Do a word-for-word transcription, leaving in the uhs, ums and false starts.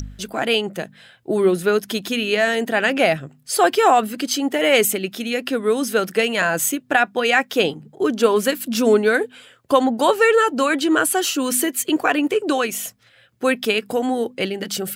de quarenta. O Roosevelt que queria entrar na guerra. Só que óbvio que tinha interesse. Ele queria que o Roosevelt ganhasse para apoiar quem? O Joseph Júnior como governador de Massachusetts em quarenta e dois. Porque, como ele ainda tinha